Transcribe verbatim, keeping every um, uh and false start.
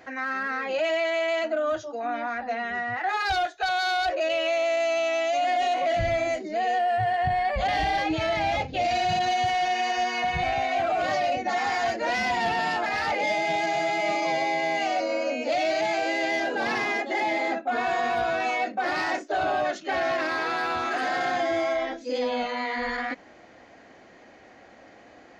Знає дружко, дорожко гезе, яке ой да говори, дівати пой пастушка всі.